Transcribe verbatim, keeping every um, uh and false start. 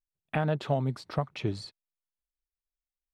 Anatomic structures.